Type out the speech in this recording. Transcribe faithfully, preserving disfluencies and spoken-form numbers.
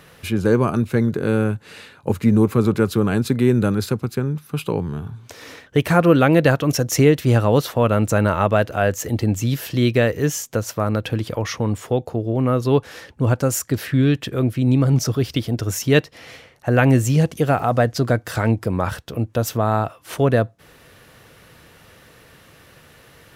Wenn er selber anfängt, äh, auf die Notfallsituation einzugehen, dann ist der Patient verstorben. Ja. Ricardo Lange, der hat uns erzählt, wie herausfordernd seine Arbeit als Intensivpfleger ist. Das war natürlich auch schon vor Corona so. Nur hat das gefühlt irgendwie niemanden so richtig interessiert. Herr Lange, Sie hat Ihre Arbeit sogar krank gemacht und das war vor der